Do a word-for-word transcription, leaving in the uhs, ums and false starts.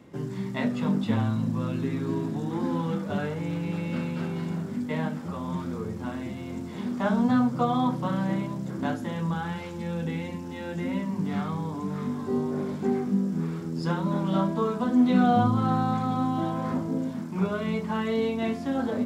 ép trong tràng và liều bút ấy để ăn có đổi thay. Tháng năm có phải ta sẽ mãi nhớ đến nhớ đến nhau, rằng lòng tôi vẫn nhớ người thầy ngày xưa dạy